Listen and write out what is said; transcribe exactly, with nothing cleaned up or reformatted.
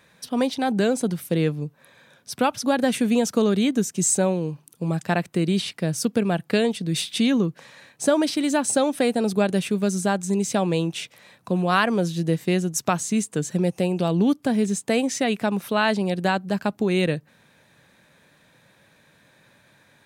principalmente na dança do frevo. Os próprios guarda-chuvinhas coloridos, que são uma característica super marcante do estilo, são uma estilização feita nos guarda-chuvas usados inicialmente, como armas de defesa dos passistas, remetendo à luta, resistência e camuflagem herdado da capoeira.